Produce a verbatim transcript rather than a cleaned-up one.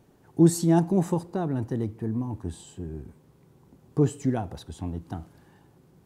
Aussi inconfortable intellectuellement que ce postulat, parce que c'en est un,